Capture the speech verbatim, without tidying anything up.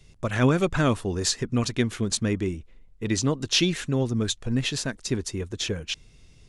But however powerful this hypnotic influence may be, it is not the chief nor the most pernicious activity of the Church.